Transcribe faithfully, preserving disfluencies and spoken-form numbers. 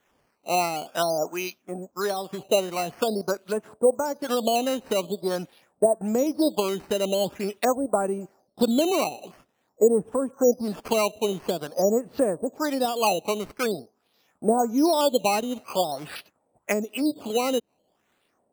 uh, uh, we in reality started last Sunday, but let's go back and remind ourselves again that major verse that I'm asking everybody to memorize. It is First Corinthians twelve twenty-seven, and it says, let's read it out loud. It's on the screen. Now you are the body of Christ, and each one of